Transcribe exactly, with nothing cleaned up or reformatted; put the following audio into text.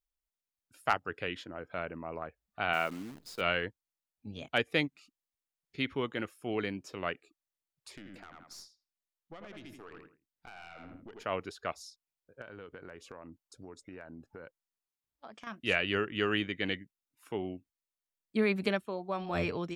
fabrication I've heard in my life. Um, so yeah, I think people are going to fall into like two camps, well, maybe three, um, which I'll discuss a little bit later on towards the end. But what camp? Yeah, you're you're either going to fall. You're either going to fall one way or the